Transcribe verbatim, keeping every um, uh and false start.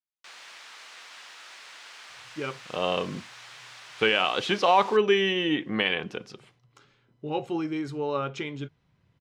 Yep. Um, so yeah, she's awkwardly mana intensive. Well, hopefully these will uh, change it.